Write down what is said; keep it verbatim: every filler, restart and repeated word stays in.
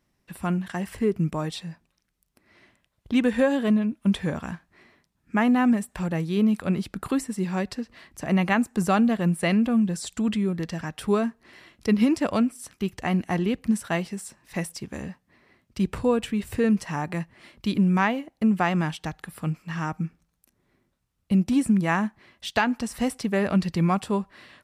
von Ralf Hildenbeutel. Liebe Hörerinnen und Hörer, mein Name ist Paula Jenig und ich begrüße Sie heute zu einer ganz besonderen Sendung des Studio Literatur, denn hinter uns liegt ein erlebnisreiches Festival, die Poetry Filmtage, die im Mai in Weimar stattgefunden haben. In diesem Jahr stand das Festival unter dem Motto